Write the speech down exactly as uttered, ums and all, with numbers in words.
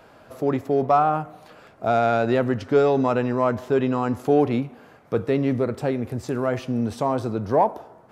forty-four bar. Uh, the average girl might only ride thirty-nine, forty, but then you've got to take into consideration the size of the drop.